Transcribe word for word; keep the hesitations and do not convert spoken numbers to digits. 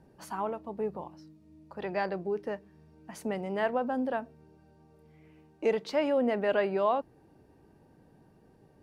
pasaulio pabaigos, kuri gali būti asmeninė arba bendra. Ir čia jau nebėra jo